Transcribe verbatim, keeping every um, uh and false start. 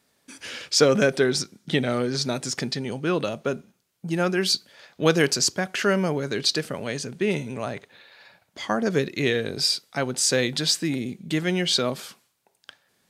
so that there's, you know, there's not this continual buildup. But, you know, there's, whether it's a spectrum or whether it's different ways of being, like, part of it is, I would say, just the giving yourself